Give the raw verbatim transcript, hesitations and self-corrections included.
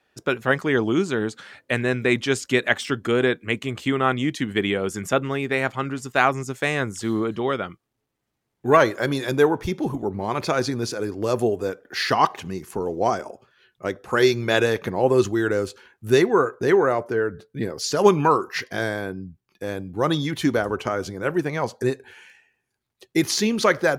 but frankly are losers, and then they just get extra good at making QAnon YouTube videos, and suddenly they have hundreds of thousands of fans who adore them. Right. I mean, and there were people who were monetizing this at a level that shocked me for a while, like Praying Medic and all those weirdos. They were they were out there, you know, selling merch and and running YouTube advertising and everything else. And it it seems like that